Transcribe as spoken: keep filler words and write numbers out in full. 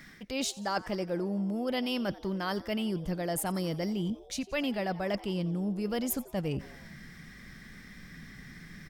British ದಾಖಲೆಗಳು ಮೂರನೇ ಮತ್ತು ನಾಲ್ಕನೇ ಯುದ್ಧಗಳ ಸಮಯದಲ್ಲಿ ಕ್ಷಿಪಣಿಗಳ ಬಳಕೆಯನ್ನು ವಿವರಿಸುತ್ತವೆ.